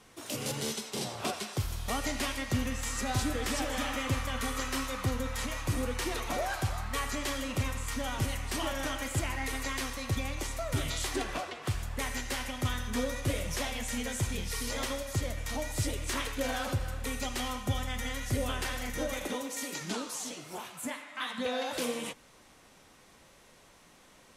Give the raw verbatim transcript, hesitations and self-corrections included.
어딘가는 줄을 서 기다렸다 보면 눈에 불을 켜 불을 켜 낮은 only hamster 어떤 내 사랑은 나누던 gangster 낮은 가격만 못돼 자연스러운 스티치 넌 홈식 홈식 tiger 네가 뭘 원하는지 말 안 해도 내 눈치 눈치 다 알아